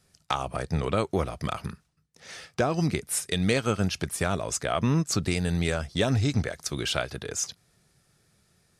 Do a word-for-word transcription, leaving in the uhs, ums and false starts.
Arbeiten oder Urlaub machen. Darum geht's in mehreren Spezialausgaben, zu denen mir Jan Hegenberg zugeschaltet ist.